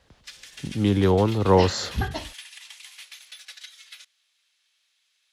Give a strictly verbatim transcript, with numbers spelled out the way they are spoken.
миллион роз